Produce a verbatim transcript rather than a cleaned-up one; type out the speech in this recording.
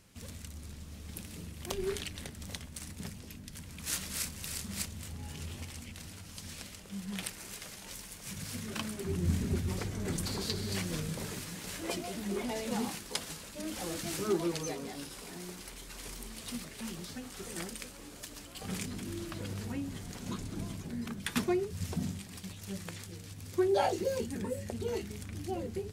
Point. Point.